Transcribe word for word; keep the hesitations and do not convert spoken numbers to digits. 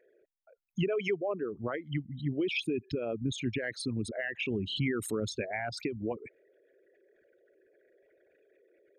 you know, you wonder, right? You you wish that uh, Mister Jackson was actually here for us to ask him what.